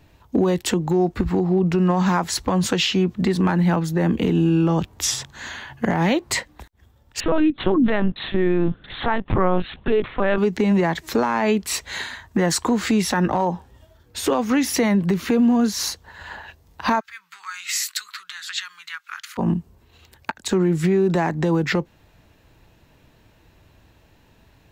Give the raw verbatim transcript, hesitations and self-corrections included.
where to go, people who do not have sponsorship. This man helps them a lot, right? So he took them to Cyprus, paid for everything, their flights, their school fees and all. So of recent, the famous Happy Boys took to their social media platform to reveal that they were dropped